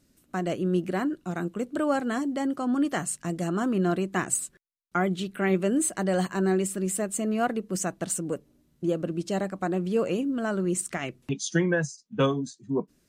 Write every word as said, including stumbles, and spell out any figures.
pada imigran, orang kulit berwarna, dan komunitas agama minoritas. R G Cravens adalah analis riset senior di pusat tersebut. Dia berbicara kepada V O A melalui Skype. Extremists, those who